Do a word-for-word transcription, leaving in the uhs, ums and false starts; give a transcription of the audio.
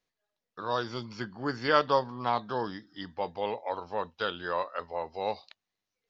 Roedd yn ddigwyddiad ofnadwy i bobl orfod delio efo fo.